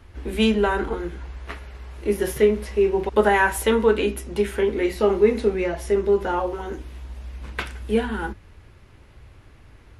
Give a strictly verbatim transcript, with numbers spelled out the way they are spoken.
V-LAN on is the same table, but I assembled it differently, so I'm going to reassemble that one. Yeah.